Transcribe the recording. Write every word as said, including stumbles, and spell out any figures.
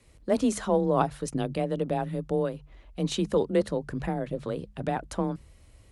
Letty's whole life was now gathered about her boy, and she thought little, comparatively, about Tom.